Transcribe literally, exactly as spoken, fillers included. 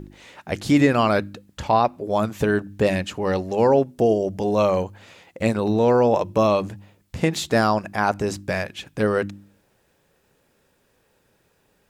I keyed in on a top one-third bench where a laurel bowl below and a laurel above pinched down at this bench. There were